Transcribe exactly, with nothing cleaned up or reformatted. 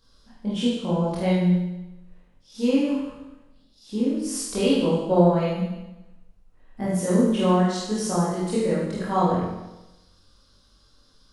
And she called him, You, you stable boy. And so George decided to go to college.